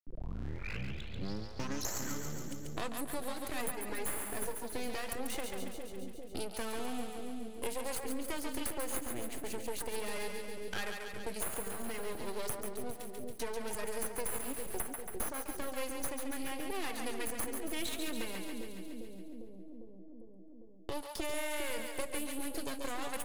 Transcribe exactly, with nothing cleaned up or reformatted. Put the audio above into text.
Óbvio que eu vou atrás, né? Mas as oportunidades vão chegando. Então, eu já gostei de muitas outras coisas também. Tipo, eu já gostei da área, área policial, né? Eu, eu gosto muito de algumas áreas específicas, só que talvez não seja uma realidade, né? Mas eu sempre deixo de aberto. Porque depende muito da prova,